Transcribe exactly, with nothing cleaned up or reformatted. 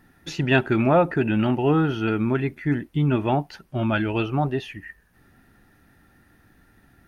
Aussi bien que moi que de nombreuses molécules innovantes ont malheureusement déçu.